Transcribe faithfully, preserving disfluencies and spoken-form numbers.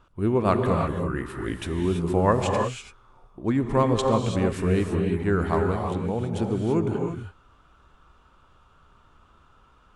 We will not come out grief, we two, in the forest. Will you promise not to be afraid when you hear howlings and moanings in the wood?